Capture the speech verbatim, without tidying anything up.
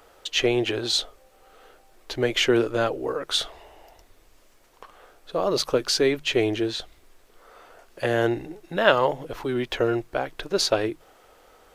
changes to make sure that that works. So I'll just click Save Changes, and now if we return back to the site,